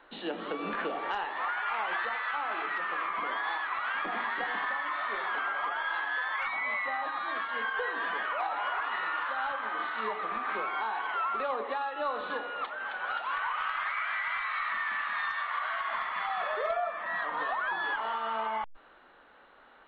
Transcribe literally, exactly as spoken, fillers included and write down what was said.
是很可爱，二加二也是很可爱，三加三是很可爱，四加四是更可爱，五加五是很可爱，六加六是